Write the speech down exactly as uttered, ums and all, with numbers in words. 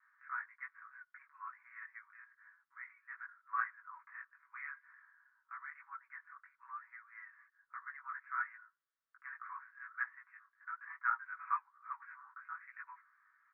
trying to get those people on here who is really living lives in alternative ways. I really want to get some people on who is, I really want to try and get across a message and an understanding of how, how someone can actually live off